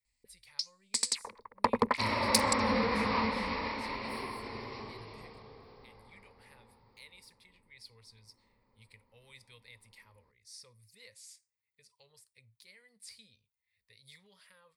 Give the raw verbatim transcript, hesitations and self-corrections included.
let's see, cavalry units need and you don't have any strategic resources, you can always build anti-cavalry. So this is almost a guarantee that you will have